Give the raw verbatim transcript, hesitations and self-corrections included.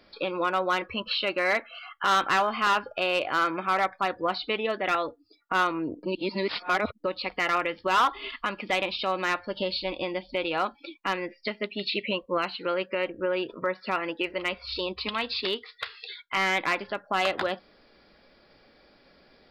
in one oh one Pink Sugar. Um, I will have a um, how to apply blush video that I'll um, use Nude Sparkle. Go check that out as well, because um, I didn't show my application in this video. Um, it's just a peachy pink blush, really good, really versatile, and it gives a nice sheen to my cheeks. And I just apply it with